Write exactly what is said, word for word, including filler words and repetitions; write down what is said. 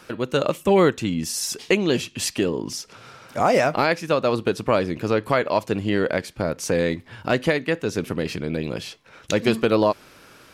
With the authorities' English skills. Oh, yeah. I actually thought that was a bit surprising because I quite often hear expats saying, I can't get this information in English. Like, there's been a lot